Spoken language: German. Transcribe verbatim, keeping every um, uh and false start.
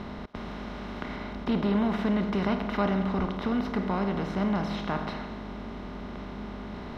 Die Demo findet direkt vor dem Produktionsgebäude des Senders statt.